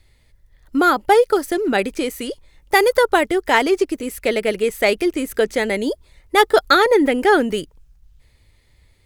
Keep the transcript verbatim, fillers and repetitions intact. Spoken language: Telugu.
మా అబ్బాయి కోసం మడి చేసి, తనతో పాటు కాలేజీకి తీసుకెళ్లగలిగే సైకిల్ తీసుకొచ్చానని నాకు ఆనందంగా ఉంది.